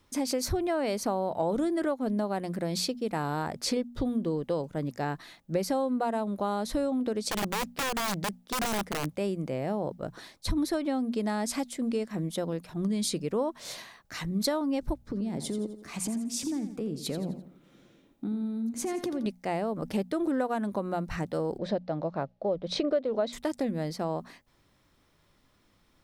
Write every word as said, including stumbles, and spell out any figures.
사실 소녀에서 어른으로 건너가는 그런 시기라 질풍노도, 그러니까 매서운 바람과 소용돌이 치는 물결을 느끼는 그런 때인데요. 청소년기나 사춘기의 감정을 겪는 시기로 감정의 폭풍이 아주 가장 심할 때이죠. 음, 생각해보니까요, 뭐 개똥 굴러가는 것만 봐도 웃었던 것 같고, 또 친구들과 수다 떨면서